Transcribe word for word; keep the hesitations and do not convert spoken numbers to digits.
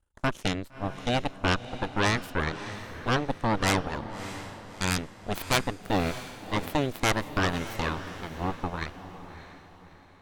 Hutchins will clear the track for the grass run long before they will, and, with second third, they soon satisfy themselves and walk away.